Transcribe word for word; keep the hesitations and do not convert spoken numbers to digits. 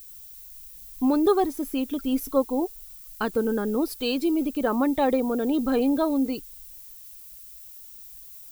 ముందు వరుస సీట్లు తీసుకోకు. అతను నన్ను స్టేజి మీదికి రమ్మంటాడేమోనని భయంగా ఉంది.